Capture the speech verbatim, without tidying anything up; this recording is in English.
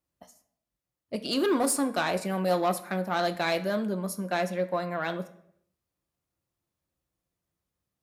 Yes. Like, even Muslim guys, you know, may Allah subhanahu wa ta'ala guide them, the Muslim guys that are going around with